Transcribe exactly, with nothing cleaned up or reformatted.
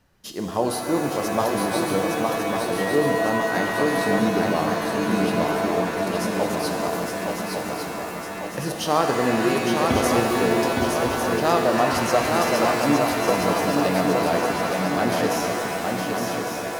ich im Haus irgendwas machen musste, was machen musste, was irgendwann einfach zu müde war, zu müde war, um etwas aufzumachen, aufzumachen. Es ist schade, wenn im Leben etwas hinfällt. Klar, bei manchen Sachen ist es auch gut, dass man länger begleitet, manches, manches, manches.